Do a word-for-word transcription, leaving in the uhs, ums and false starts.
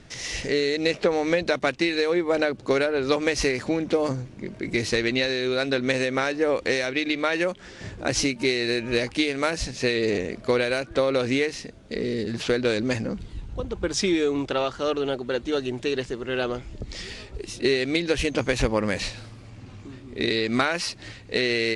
Eh, en estos momentos, a partir de hoy, van a cobrar dos meses juntos, que, que se venía deudando el mes de mayo, eh, abril y mayo, así que de aquí en más se cobrará todos los diez eh, el sueldo del mes, ¿no? ¿Cuánto percibe un trabajador de una cooperativa que integra este programa? Eh, mil doscientos pesos por mes, eh, más... Eh,